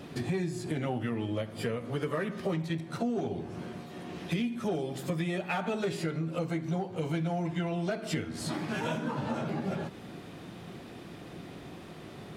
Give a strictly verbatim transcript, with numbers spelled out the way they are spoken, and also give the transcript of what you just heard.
his inaugural lecture with a very pointed call. He called for the abolition of, of inaugural lectures.